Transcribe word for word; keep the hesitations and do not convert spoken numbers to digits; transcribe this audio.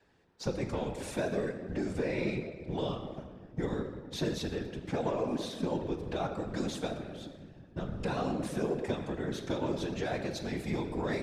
Something called feather duvet lung. You're sensitive to pillows filled with duck or goose feathers. Now, down-filled comforters, pillows, and jackets may feel great